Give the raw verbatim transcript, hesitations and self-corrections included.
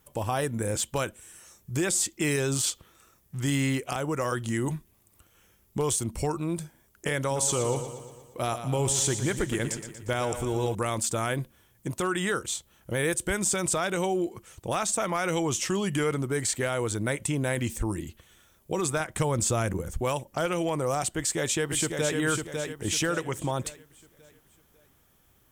behind this, but this is the, I would argue, most important and also uh, most significant battle for the Little Brown Stein in thirty years. I mean, it's been since Idaho. The last time Idaho was truly good in the Big Sky was in nineteen ninety-three. What does that coincide with? Well, Idaho won their last Big Sky championship, Big Sky that, championship year. that year. They shared it with Montana.